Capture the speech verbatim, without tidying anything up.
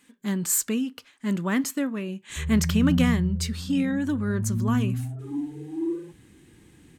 and spake, and went their way, and came again to hear the words of life.